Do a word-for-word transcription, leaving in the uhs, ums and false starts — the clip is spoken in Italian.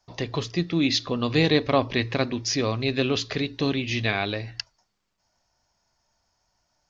Le note costituiscono vere e proprie traduzioni dello scritto originale.